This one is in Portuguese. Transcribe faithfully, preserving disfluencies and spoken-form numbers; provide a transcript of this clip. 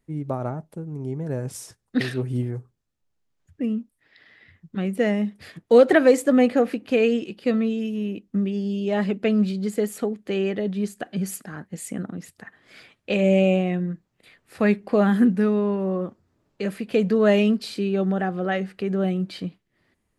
e barata, ninguém merece. Coisa horrível. Sim. Mas é. Outra vez também que eu fiquei, que eu me, me arrependi de ser solteira, de estar, estar, esse não está. É, foi quando eu fiquei doente, eu morava lá e eu fiquei doente.